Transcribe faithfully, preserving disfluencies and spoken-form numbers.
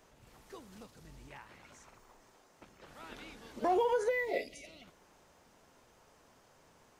Go look him in the eyes. Bro, what was that?